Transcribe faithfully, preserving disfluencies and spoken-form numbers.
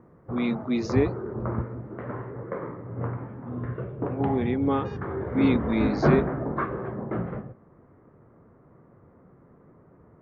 wigwize nk'uburima wigwize